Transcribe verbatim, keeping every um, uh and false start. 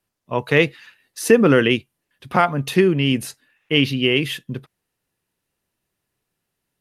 Okay. Similarly, Department two needs eighty-eight. And